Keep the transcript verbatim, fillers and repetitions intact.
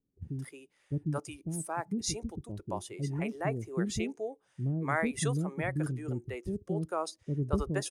dat die vaak simpel toe te passen is. Hij lijkt heel erg simpel, maar je zult gaan merken gedurende deze podcast dat het best